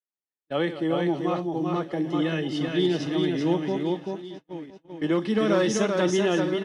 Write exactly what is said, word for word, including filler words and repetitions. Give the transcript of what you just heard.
La vez que vamos más con más cantidad de disciplinas, si no me equivoco. Pero quiero agradecer también al